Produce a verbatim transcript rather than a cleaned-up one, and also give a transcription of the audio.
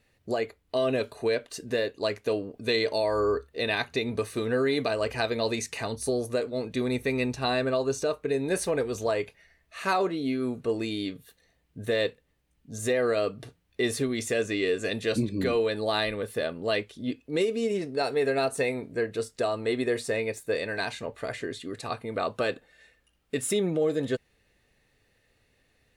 like unequipped, that like the they are enacting buffoonery by like having all these councils that won't do anything in time and all this stuff. But in this one, it was like, how do you believe that Zerub is who he says he is and just mm-hmm. go in line with him? Like, you, maybe he's not, maybe they're not saying they're just dumb. Maybe they're saying it's the international pressures you were talking about, but it seemed more than just